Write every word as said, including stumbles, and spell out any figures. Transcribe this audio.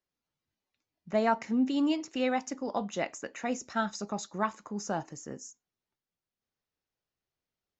They are convenient theoretical objects that trace paths across graphical surfaces.